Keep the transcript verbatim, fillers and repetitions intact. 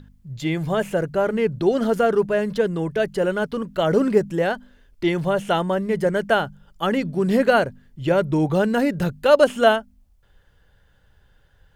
जेव्हा सरकारने दोन हजार रुपयांच्या नोटा चलनातून काढून घेतल्या तेव्हा सामान्य जनता आणि गुन्हेगार या दोघांनाही धक्का बसला.